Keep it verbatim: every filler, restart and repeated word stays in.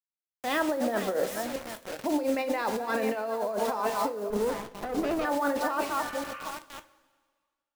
Family members whom we may not want to know or talk to, or may not want to talk to.